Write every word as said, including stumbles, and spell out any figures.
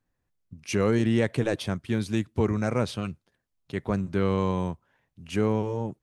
Yo diría que la Champions League por una razón, que cuando yo